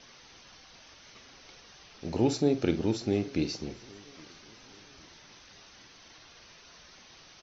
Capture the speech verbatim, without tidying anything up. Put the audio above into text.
грустные прегрустные песни